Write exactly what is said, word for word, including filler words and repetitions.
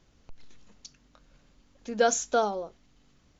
ты достала